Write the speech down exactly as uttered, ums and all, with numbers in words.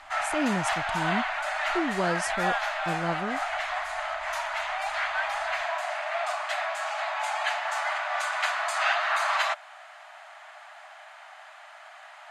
Say, Mister Tom, who was her a lover?